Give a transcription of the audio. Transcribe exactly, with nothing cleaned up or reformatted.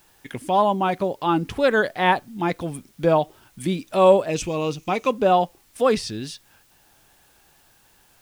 You can follow Michael on Twitter at Michael Bell V O, as well as Michael Bell Voices.